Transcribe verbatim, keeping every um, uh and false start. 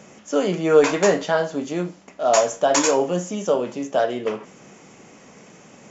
So if you were given a chance would you uh study overseas or would you study local